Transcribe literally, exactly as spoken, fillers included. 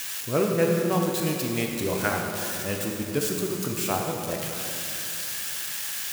Well, here is an opportunity made to your hand, and it will be difficult to contrive it better.